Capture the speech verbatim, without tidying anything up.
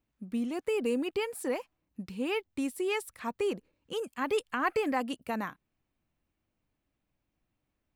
ᱵᱤᱞᱟᱹᱛᱤ ᱨᱮᱢᱤᱴᱮᱱᱥ ᱨᱮ ᱰᱷᱮᱨ ᱴᱤ ᱥᱤ ᱮᱥ ᱠᱷᱟᱹᱛᱤᱨ ᱤᱧ ᱟᱹᱰᱤ ᱟᱸᱴᱤᱧ ᱨᱟᱹᱜᱤᱜ ᱠᱟᱱᱟ ᱾